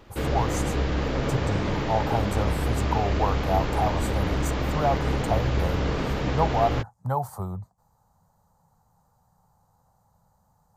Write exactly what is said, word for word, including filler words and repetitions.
forced to do all kinds of physical workout, calisthenics throughout the entire day. No water, no food.